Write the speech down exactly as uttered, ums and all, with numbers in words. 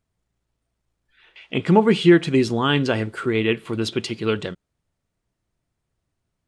And come over here to these lines I have created for this particular demonstration.